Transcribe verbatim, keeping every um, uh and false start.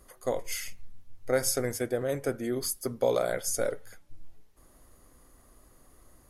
Koch, presso l'insediamento di Ust'-Bol'Eretz.